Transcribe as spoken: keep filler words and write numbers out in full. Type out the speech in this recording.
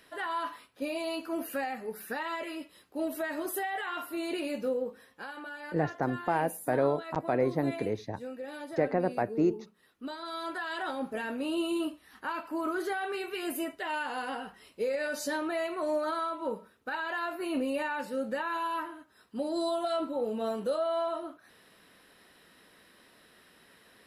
L'estampat, però, apareix en créixer, ja que de petits mandaram pra mim a coruja me visitar. Eu chamei Mulambo para vir me ajudar. Mulambo mandou